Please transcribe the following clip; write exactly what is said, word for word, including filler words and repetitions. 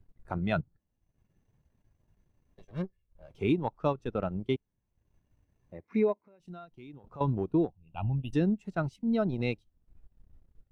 반면 개인 워크아웃 제도라는 게 프리워크아웃이나 개인 워크아웃 모두 남은 빚은 최장 십 년 이내